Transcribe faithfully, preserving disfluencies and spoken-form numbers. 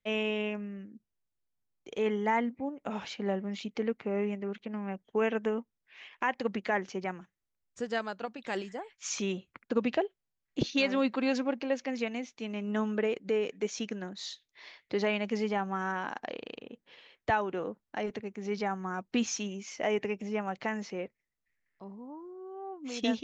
Em, el álbum, oh, el álbum sí te lo quedo viendo porque no me acuerdo. Ah, Tropical se llama. ¿Se llama Tropicalilla? Sí, Tropical. Y es Ay, muy curioso porque las canciones tienen nombre de, de signos. Entonces hay una que se llama eh, Tauro, hay otra que se llama Piscis, hay otra que se llama Cáncer. oh, mira